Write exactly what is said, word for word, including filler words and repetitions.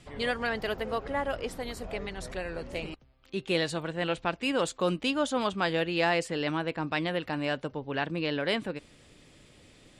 Yo normalmente lo tengo claro, este año es el que menos claro lo tengo. ¿Y qué les ofrecen los partidos? Contigo somos mayoría es el lema de campaña del candidato popular Miguel Lorenzo, que